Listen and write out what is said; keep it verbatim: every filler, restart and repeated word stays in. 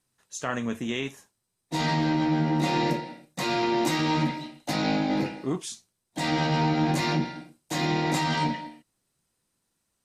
starting with the eighth. Oops.